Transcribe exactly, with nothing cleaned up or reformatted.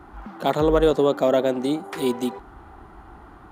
কাঁঠালবাড়ি অথবা কাওড়াকান্দি এই দিক